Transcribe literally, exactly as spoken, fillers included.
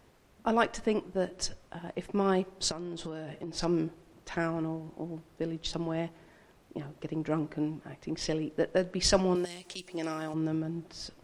I like to think that uh, if my sons were in some town or, or village somewhere, you know, getting drunk and acting silly, that there'd be someone there keeping an eye on them and